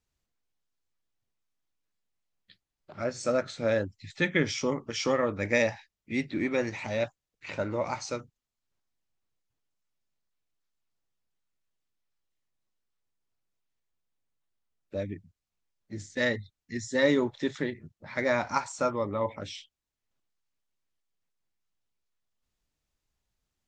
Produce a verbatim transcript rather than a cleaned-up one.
عايز أسألك سؤال، تفتكر الشهرة الشهرة والنجاح بيدوا قيمة للحياة يخلوها أحسن؟ طيب، إزاي؟ إزاي وبتفرق حاجة أحسن ولا أوحش؟